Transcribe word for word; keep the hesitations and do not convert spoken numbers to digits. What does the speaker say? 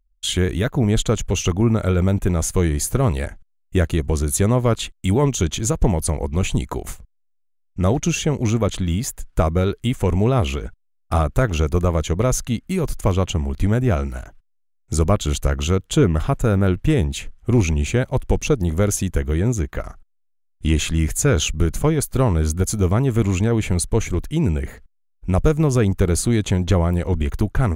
się, jak umieszczać poszczególne elementy na swojej stronie, jak je pozycjonować i łączyć za pomocą odnośników. Nauczysz się używać list, tabel i formularzy, a także dodawać obrazki i odtwarzacze multimedialne. Zobaczysz także, czym H T M L pięć różni się od poprzednich wersji tego języka. Jeśli chcesz, by Twoje strony zdecydowanie wyróżniały się spośród innych, na pewno zainteresuje Cię działanie obiektu Canvas.